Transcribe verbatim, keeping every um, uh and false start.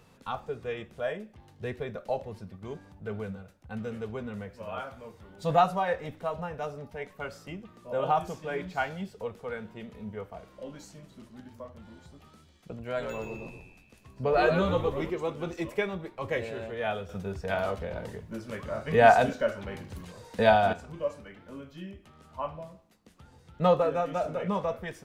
After they play, they play the opposite group, the winner, and then the winner makes well, it out. I have no clue. So that's why if Cloud nine doesn't take first seed, well, they'll have to play teams, Chinese or Korean team in B O five. All these teams look really fucking boosted. But Dragon Ball will. But I no no but we can, but, but it cannot be okay yeah. sure sure yeah let's do this yeah okay I agree. This make I think yeah, these, these guys will make it too. Though. Yeah. Who doesn't make it? L N G, Hanwha. No that that, that, that no that fits